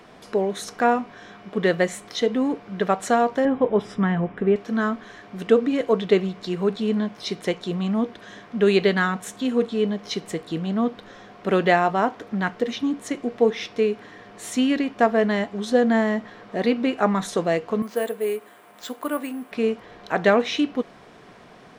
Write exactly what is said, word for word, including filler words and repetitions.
Polska bude ve středu dvacátého osmého května v době od devíti hodin třicet minut do jedenácti hodin třicet minut prodávat na tržnici u pošty sýry tavené, uzené, ryby a masové konzervy, cukrovinky a další potraviny.